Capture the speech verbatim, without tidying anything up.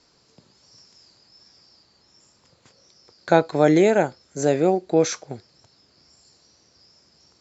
как валера завел кошку